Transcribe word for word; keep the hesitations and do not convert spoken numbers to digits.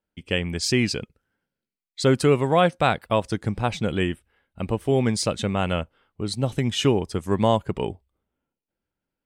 game this season. So to have arrived back after compassionate leave and perform in such a manner was nothing short of remarkable.